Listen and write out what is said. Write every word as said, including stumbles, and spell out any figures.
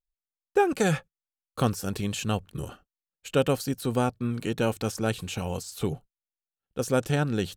»Danke!« Konstantin schnaubt nur. Statt auf sie zu warten, geht er auf das Leichenschauhaus zu. Das Laternenlicht